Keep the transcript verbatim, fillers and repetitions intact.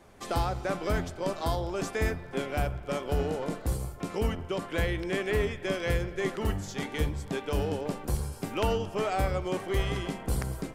Staat Den Brugstrot alles dit te rep en roer. Groeit op klein in iedereen, die goed zich inste door. Lol voor arm of vrij,